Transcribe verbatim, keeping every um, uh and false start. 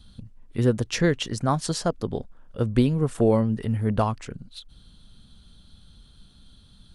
is that the Church is not susceptible of being reformed in her doctrines.